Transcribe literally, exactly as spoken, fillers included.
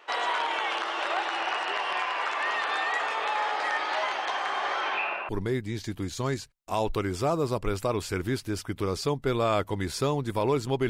Por meio de instituições autorizadas a prestar o serviço de escrituração pela Comissão de Valores Mobiliários